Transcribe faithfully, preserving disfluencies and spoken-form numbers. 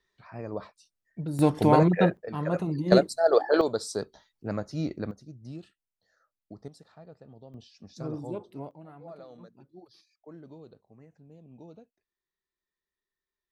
حاجه لوحدي. بالظبط. خد بالك وعامة آه، عامة الكلام الكلام دي سهل وحلو، بس لما تيجي لما تيجي تدير وتمسك حاجه تلاقي الموضوع مش مش ما سهل خالص. بالظبط. وانا الموضوع عامة لو ما اه اديتوش كل جهدك و100% من جهدك